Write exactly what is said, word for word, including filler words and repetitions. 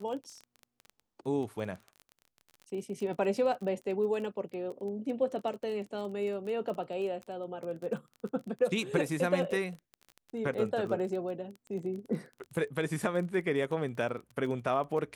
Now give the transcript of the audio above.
Volts. Uf, buena. Sí, sí, sí, me pareció este, muy bueno porque un tiempo esta parte ha estado medio, medio capa caída, ha estado Marvel, pero... pero sí, precisamente... Esta, sí, perdón, esta me perdón. pareció buena, sí, sí. Pre- precisamente quería comentar, preguntaba porque